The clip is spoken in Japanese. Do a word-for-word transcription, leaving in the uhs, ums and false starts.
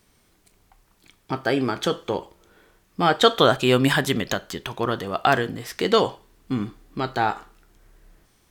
また今ちょっと、まあちょっとだけ読み始めたっていうところではあるんですけど、うん、また